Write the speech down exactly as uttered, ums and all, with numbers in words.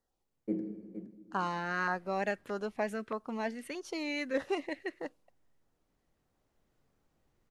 Ah, agora tudo faz um pouco mais de sentido.